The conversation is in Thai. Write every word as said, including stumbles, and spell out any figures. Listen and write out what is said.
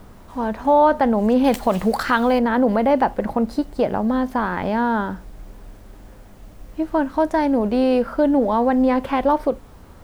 ขอโทษแต่หนูมีเหตุผลทุกครั้งเลยนะหนูไม่ได้แบบเป็นคนขี้เกียจแล้วมาสายอ่ะพี่เฟิร์นเข้าใจหนูดีคือหนูวันนี้แคสรอบสุด